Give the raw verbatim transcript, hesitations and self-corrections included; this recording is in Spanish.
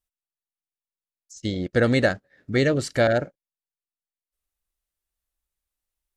Sí, pero mira, voy a ir a buscar.